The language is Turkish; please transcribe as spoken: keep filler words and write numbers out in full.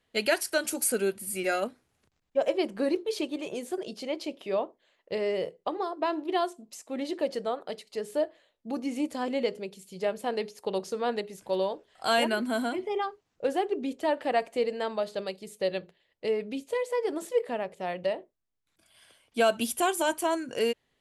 Ya gerçekten çok sarıyor dizi ya. Ya evet, garip bir şekilde insanı içine çekiyor. Ee, ama ben biraz psikolojik açıdan açıkçası bu diziyi tahlil etmek isteyeceğim. Sen de psikologsun, ben de psikoloğum. Yani Aynen, ha. mesela özellikle Bihter karakterinden başlamak isterim. Ee, Bihter sence nasıl bir karakterdi? Ya Bihter zaten